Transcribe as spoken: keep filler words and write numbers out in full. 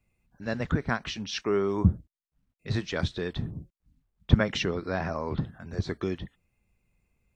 and then the quick action screw is adjusted to make sure that they're held and there's a good